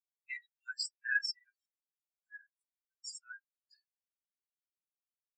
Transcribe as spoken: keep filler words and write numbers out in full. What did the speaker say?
It was as if that was silent.